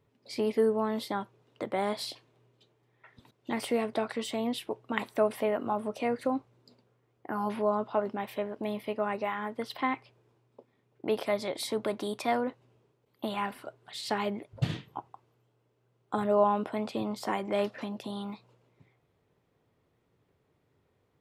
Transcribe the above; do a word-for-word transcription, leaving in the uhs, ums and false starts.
seafood one's not the best. Next we have Doctor Strange, my third favorite Marvel character. And overall, probably my favorite minifigure I got out of this pack. Because it's super detailed. You have side underarm printing, side leg printing.